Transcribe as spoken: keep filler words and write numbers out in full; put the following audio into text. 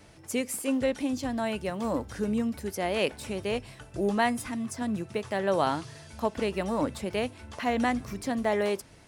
즉 싱글 펜셔너의 경우 금융투자액 최대 오만 삼천육백 달러와 커플의 경우 최대 팔만 구천 달러의